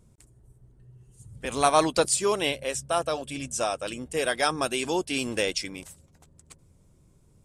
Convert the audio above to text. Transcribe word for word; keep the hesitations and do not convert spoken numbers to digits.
Per la valutazione è stata utilizzata l'intera gamma dei voti in decimi.